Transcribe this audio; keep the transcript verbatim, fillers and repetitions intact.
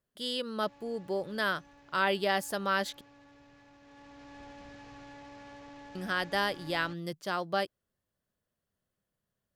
ꯀꯤ ꯃꯄꯨꯕꯣꯛꯅ ꯑꯥꯔꯌꯥ ꯁꯃꯥꯖꯒꯤ ꯁꯤꯡꯍꯗ ꯌꯥꯝꯅ ꯆꯥꯎꯕ